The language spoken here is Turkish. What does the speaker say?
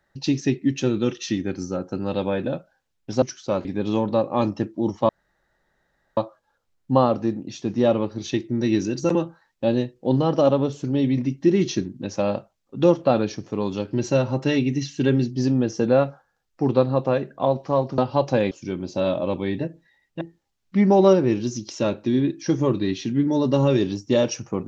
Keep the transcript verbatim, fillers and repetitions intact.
Gideceksek üç ya da dört kişi gideriz zaten arabayla. Mesela üç buçuk saat gideriz. Oradan Antep, Urfa, Mardin, işte Diyarbakır şeklinde gezeriz ama yani onlar da araba sürmeyi bildikleri için mesela dört tane şoför olacak. Mesela Hatay'a gidiş süremiz bizim mesela buradan Hatay altı altı Hatay'a sürüyor mesela arabayla. Yani bir mola veririz iki saatte bir şoför değişir. Bir mola daha veririz. Diğer şoför